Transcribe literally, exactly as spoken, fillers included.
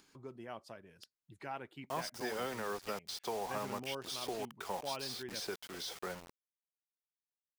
good the outside is. You've got to keep Ask that going. Ask the owner of that store how much the sword costs, he said to his friend.